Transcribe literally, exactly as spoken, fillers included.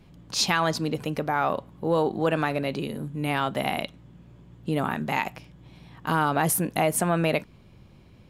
challenged me to think about, well, what am I going to do now that, you know, I'm back? Um, as, as someone made a